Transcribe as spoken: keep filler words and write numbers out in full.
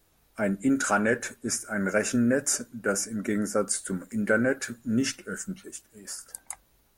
Ein Intranet ist ein Rechennetz, das im Gegensatz zum Internet nicht öffentlich ist.